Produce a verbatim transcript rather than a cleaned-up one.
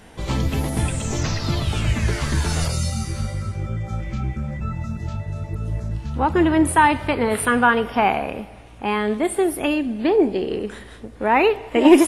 Welcome to Inside Fitness. I'm Bonnie Kay, and this is a Bindi, right? That you just